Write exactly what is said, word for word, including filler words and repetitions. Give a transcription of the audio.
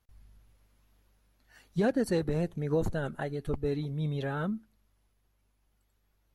یادته بهت میگفتم اگه تو بری میمیرم؟